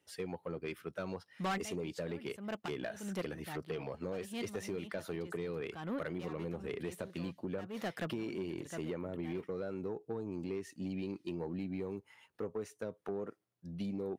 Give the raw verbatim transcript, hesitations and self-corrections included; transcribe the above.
hacemos, con lo que disfrutamos, es inevitable que, que, las, que las disfrutemos, ¿no? Es, este ha sido el caso, yo creo, de, para mí por lo menos, de, de esta película que eh, se llama Vivir Rodando, o en inglés Living in Oblivion, propuesta por Dino